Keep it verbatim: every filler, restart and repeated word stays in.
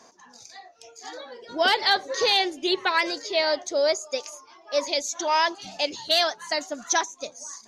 One of Kin's defining characteristics is his strong, inherent sense of justice.